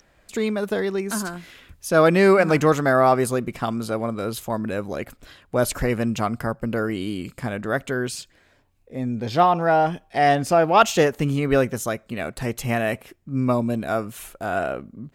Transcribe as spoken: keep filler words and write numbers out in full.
stream at the very least. Uh-huh. So I knew, and like George Romero obviously becomes uh, one of those formative like Wes Craven, John Carpenter-y kind of directors in the genre. And so I watched it thinking it'd be like this like, you know, Titanic moment of uh,